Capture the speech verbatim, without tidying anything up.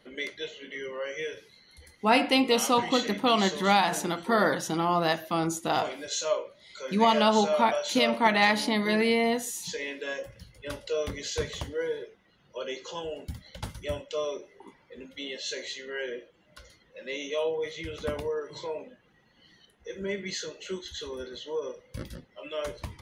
to make this video right here. Why do you think they're so quick to put on a dress and a purse and all that fun stuff? You want to know who Car Kim Kardashian really is? Saying that Young Thug is Sexy Red, or they clone Young Thug into being Sexy Red, and they always use that word cloning. It may be some truth to it as well. I'm not